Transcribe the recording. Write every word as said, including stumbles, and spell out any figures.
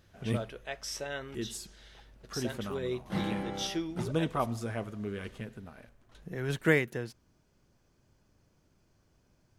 try to accent, it's pretty accentuate the, the two. As many problems as I have with the movie, I can't deny it. It was great. There's